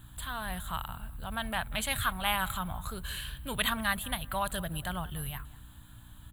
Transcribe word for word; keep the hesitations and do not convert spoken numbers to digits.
ใช่ค่ะแล้วมันแบบไม่ใช่ครั้งแรกอะค่ะหมอคือหนูไปทำงานที่ไหนก็เจอแบบนี้ตลอดเลยอะ